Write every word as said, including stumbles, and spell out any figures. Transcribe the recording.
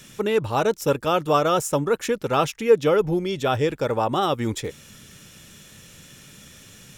ને ભારત સરકાર દ્વારા સંરક્ષિત રાષ્ટ્રીય જળભૂમિ જાહેર કરવામાં આવ્યું છે.